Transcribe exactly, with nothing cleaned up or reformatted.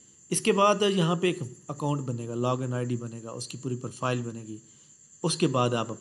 इसके बाद यहाँ पे एक अकाउंट बनेगा, लॉगिन आईडी बनेगा, उसकी पूरी प्रोफाइल बनेगी। उसके बाद आप